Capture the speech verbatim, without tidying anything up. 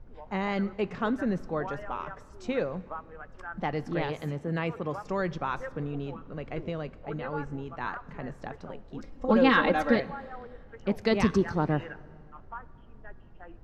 And it comes in this gorgeous box too. That is great. Yes. And it's a nice little storage box when you need, like, I feel like I always need that kind of stuff to like keep photos. Well, yeah, it's good. It's good yeah. to declutter.